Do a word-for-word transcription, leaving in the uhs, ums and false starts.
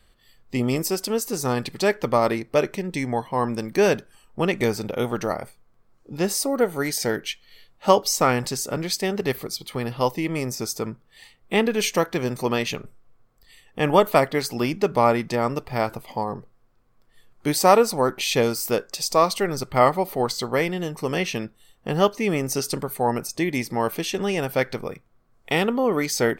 The immune system is designed to protect the body, but it can do more harm than good when it goes into overdrive. This sort of research helps scientists understand the difference between a healthy immune system and a destructive inflammation, and what factors lead the body down the path of harm. Busada's work shows that testosterone is a powerful force to rein in inflammation and help the immune system perform its duties more efficiently and effectively. Animal research